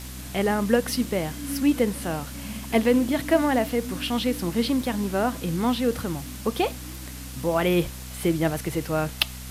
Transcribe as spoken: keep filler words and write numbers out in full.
Elle a un blog super, Sweet and Sour. Elle va nous dire comment elle a fait pour changer son régime carnivore et manger autrement, ok ? Bon allez, c'est bien parce que c'est toi.